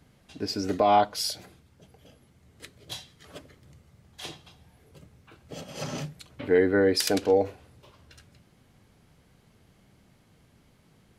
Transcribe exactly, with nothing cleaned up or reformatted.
This is the box. Very, very simple.